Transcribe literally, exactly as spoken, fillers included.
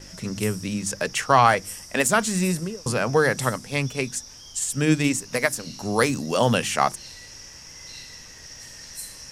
You can give these a try. And it's not just these meals. We're talking pancakes, smoothies. They got some great wellness shots.